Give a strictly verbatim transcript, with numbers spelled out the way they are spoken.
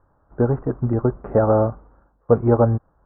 berichteten die Rückkehrer von ihren